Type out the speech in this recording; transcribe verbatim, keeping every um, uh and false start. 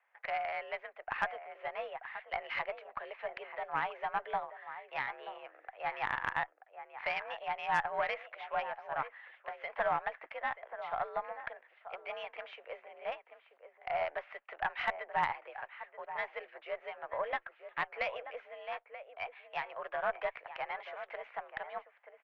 لازم تبقى حاطط ميزانيه، لان الحاجات دي مكلفه جدا وعايزه مبلغ يعني يعني يعني فاهمني، يعني هو ريسك شويه بصراحه. بس انت لو عملت كده ان شاء الله ممكن الدنيا تمشي باذن الله. آه بس تبقى محدد بقى اهدافك وتنزل فيديوهات زي ما بقول لك، هتلاقي باذن الله يعني اوردرات جات لك. يعني انا شفت لسه من كام يوم